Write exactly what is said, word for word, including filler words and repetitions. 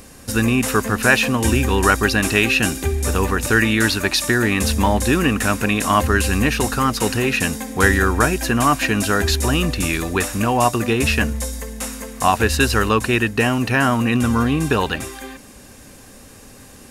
The need for professional legal representation. With over thirty years of experience, Muldoon and Company offers initial consultation where your rights and options are explained to you with no obligation. Offices are located downtown in the Marine Building.